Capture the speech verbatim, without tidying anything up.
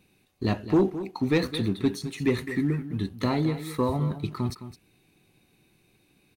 La peau est couverte de petits tubercules de taille, forme et quantité.